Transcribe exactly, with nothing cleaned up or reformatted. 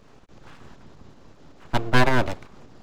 подбородок